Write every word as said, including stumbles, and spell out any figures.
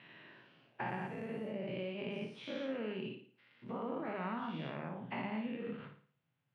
Uh, it's truly move around, you know, and you